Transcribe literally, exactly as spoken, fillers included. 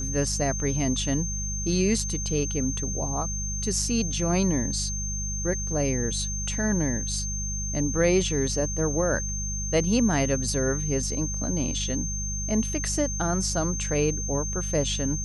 of this apprehension, he used to take him to walk, to see joiners, bricklayers, turners, and braziers at their work, that he might observe his inclination and fix it on some trade or profession